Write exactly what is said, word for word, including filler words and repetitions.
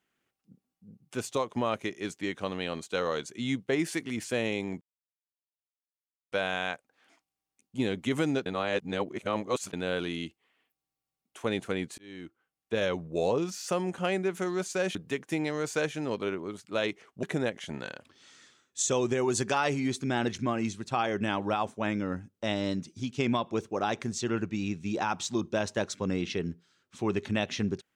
the stock market is the economy on steroids. Are you basically saying that, you know, given that, and I had no in early twenty twenty-two, there was some kind of a recession, predicting a recession, or that it was like, what connection there? So there was a guy who used to manage money. He's retired now, Ralph Wenger, and he came up with what I consider to be the absolute best explanation for the connection between